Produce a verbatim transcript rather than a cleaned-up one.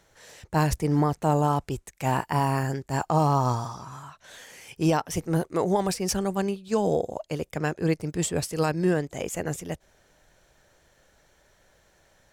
päästin matalaa pitkää ääntä, aa. Ja sitten mä, mä huomasin sanovani joo, eli mä yritin pysyä sillain myönteisenä sille,